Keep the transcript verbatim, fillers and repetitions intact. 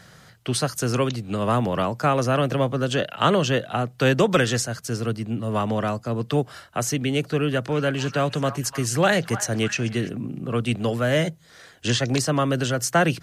tu sa chce zrodiť nová morálka, ale zároveň treba povedať, že áno, že, a to je dobre, že sa chce zrodiť nová morálka, lebo tu asi by niektorí ľudia povedali, že to je automaticky zlé, keď sa niečo ide rodiť nové, že však my sa máme držať starých